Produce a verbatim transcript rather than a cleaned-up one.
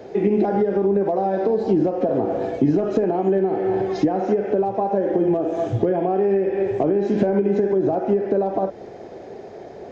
दिन का भी अगर उन्हें बड़ा है तो उसकी इज्जत करना, इज्जत से नाम लेना। सियासी इख्तिलाफात है, कोई कोई हमारे अवैसी फैमिली से कोई जाती इख्तिलाफात